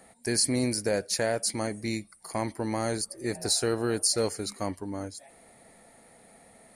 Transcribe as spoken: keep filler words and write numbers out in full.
This means that chats might be compromised if the server itself is compromised.